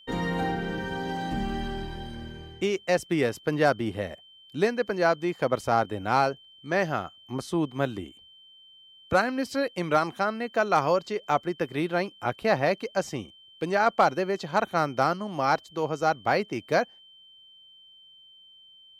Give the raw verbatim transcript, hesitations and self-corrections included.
ਇਹ S B S Punjabi ਹੈ। ਲਹਿੰਦੇ ਪੰਜਾਬ ਦੀ ਖਬਰਸਾਰ ਦੇ ਨਾਲ ਮੈਂ ਹਾਂ ਮਸੂਦ ਮੱਲੀ। ਪ੍ਰਾਈਮ ਮਿਨਿਸਟਰ ਇਮਰਾਨ ਖਾਨ ਨੇ ਕੱਲ੍ਹ ਲਾਹੌਰ 'ਚ ਆਪਣੀ ਤਕਰੀਰ ਰਾਹੀਂ ਆਖਿਆ ਹੈ ਕਿ ਅਸੀਂ ਪੰਜਾਬ ਭਰ ਦੇ ਵਿੱਚ ਹਰ ਖਾਨਦਾਨ ਨੂੰ ਮਾਰਚ ਦੋ ਹਜ਼ਾਰ ਬਾਈ ਤੀਕਰ